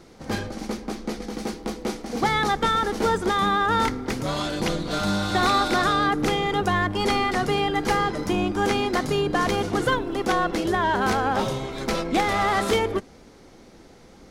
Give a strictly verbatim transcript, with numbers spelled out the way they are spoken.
Well, I thought it was love. Thought it was love. Cause my heart went a rocking and I really felt a tingle in my feet, but it was only puppy love. Only puppy yes, it was.